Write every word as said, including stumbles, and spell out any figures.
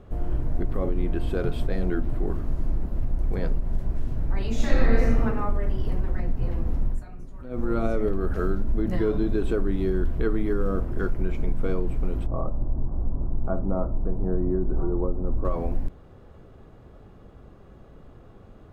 We probably need to set a standard for when. Are you sure there isn't one already in the reg in some sort of Never I've ever heard. We'd no. go through this every year. Every year our air conditioning fails when it's hot. I've not been here a year that there wasn't a problem.